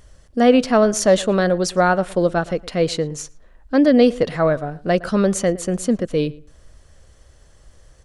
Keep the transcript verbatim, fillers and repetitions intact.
Lady Talent's social manner was rather full of affectations. Underneath it, however, lay common sense and sympathy.